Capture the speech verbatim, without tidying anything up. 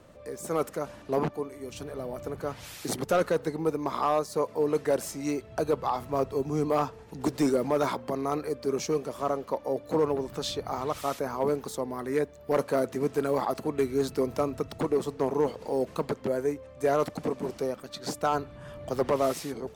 sanadka laba kun iyo shan iyo labaatanka isbitaalka degmada Maxaas oo la gaarsiiyay agab caafimaad oo muhiim ah guddiga madaxa bannaan ee doorashooyinka qaranka oo kulan wada tashi ah la qaatay haweenka Soomaaliyeed warka dibadana waxaad ku dhageysan doontaan dad ku dhow soddon ruux oo ka badbaaday diyaarad ku burburtay Qajakstaan qodobadaasi